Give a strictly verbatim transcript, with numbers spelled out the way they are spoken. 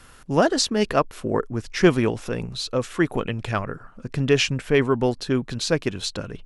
Let us make up for it with trivial things of frequent encounter, a condition favorable to consecutive study.